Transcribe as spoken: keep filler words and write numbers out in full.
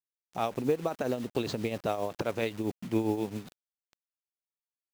Ah, o primeiro batalhão de polícia ambiental, através do, do